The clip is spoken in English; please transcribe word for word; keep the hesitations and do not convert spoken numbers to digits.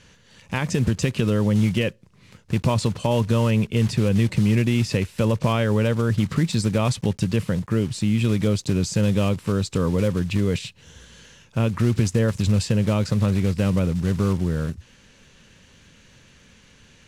Acts in particular, when you get the Apostle Paul going into a new community, say Philippi or whatever, he preaches the gospel to different groups. He usually goes to the synagogue first or whatever Jewish uh, group is there. If there's no synagogue, sometimes he goes down by the river where